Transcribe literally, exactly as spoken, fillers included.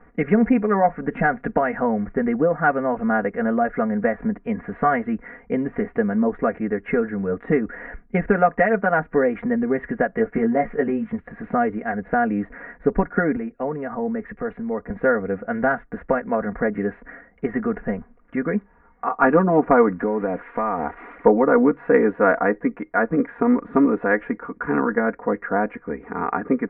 If young people are offered the chance to buy homes, then they will have an automatic and a lifelong investment in society, in the system, and most likely their children will too. If they're locked out of that aspiration, then the risk is that they'll feel less allegiance to society and its values. So put crudely, owning a home makes a person more conservative, and that, despite modern prejudice, is a good thing. Do you agree? I don't know if I would go that far, but what I would say is I, I think I think some some of this I actually kind of regard quite tragically. Uh, I think it's